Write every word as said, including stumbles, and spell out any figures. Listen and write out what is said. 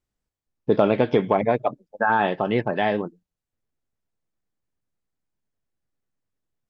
คือตอนนั้นก็เก็บไว้ก็กลับมาได้ตอนนี้ใส่ได้หมด